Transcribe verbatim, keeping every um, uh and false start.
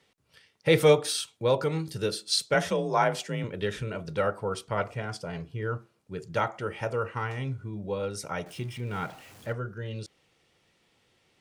Hey folks, welcome to this special live stream edition of the Dark Horse Podcast. I am here with Doctor Heather Heying, who was, I kid you not, Evergreen's